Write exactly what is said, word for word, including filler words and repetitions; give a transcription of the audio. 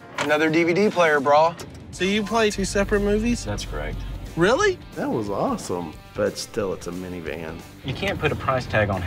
Another D V D player, bro. So you play two separate movies? That's correct. Really? That was awesome. But still, it's a minivan. You can't put a price tag on